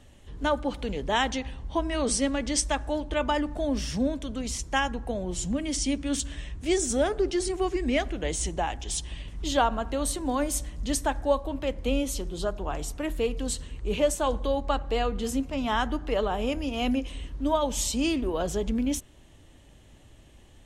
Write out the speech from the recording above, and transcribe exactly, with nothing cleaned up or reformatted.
Na oportunidade, Romeu Zema destacou o trabalho conjunto do Estado com os municípios, visando o desenvolvimento das cidades. Já Matheus Simões destacou a competência dos atuais prefeitos e ressaltou o papel desempenhado pela A M M no auxílio às administrações.